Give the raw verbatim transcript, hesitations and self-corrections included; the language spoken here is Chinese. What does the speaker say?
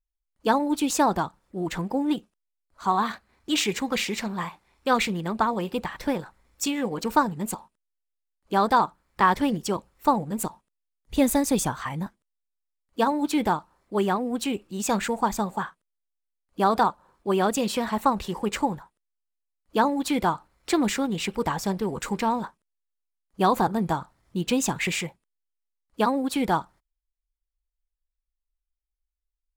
杨无惧笑道：“五成功力，好啊，你使出个十成来，要是你能把我也给打退了，今日我就放你们走。”姚道：“打退你就放我们走，骗三岁小孩呢？”杨无惧道：“我杨无惧一向说话算话。”姚道：“我姚建轩还放屁会臭呢。”杨无惧道：“这么说你是不打算对我出招了？”姚反问道：“你真想试试？”杨无惧道：